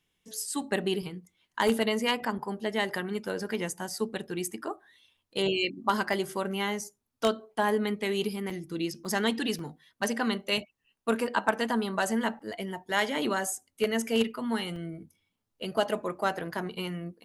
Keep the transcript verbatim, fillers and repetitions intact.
súper virgen. A diferencia de Cancún, Playa del Carmen y todo eso que ya está súper turístico, eh, Baja California es totalmente virgen el turismo. O sea, no hay turismo. Básicamente, porque aparte también vas en la, en la playa y vas, tienes que ir como en, en cuatro por cuatro en, cami- en,